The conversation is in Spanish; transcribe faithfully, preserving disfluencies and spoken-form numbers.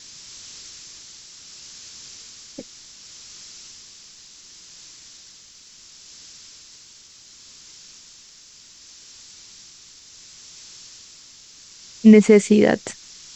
Necesidad.